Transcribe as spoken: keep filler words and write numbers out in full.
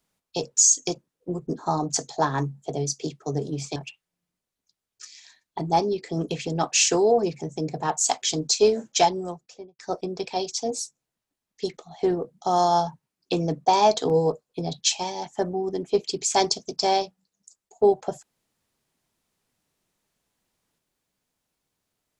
it's, it wouldn't harm to plan for those people that you think. And then you can, if you're not sure, you can think about section two, general clinical indicators. People who are in the bed or in a chair for more than fifty percent of the day, poor performance.